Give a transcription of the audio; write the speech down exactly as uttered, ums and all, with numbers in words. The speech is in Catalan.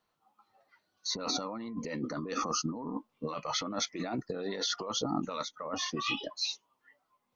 Si el segon intent també fos nul, la persona aspirant quedaria exclosa de les proves físiques.